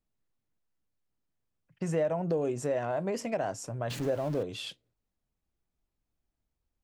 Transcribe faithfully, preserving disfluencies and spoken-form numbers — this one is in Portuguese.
Fizeram dois, é, é meio sem graça, mas fizeram dois.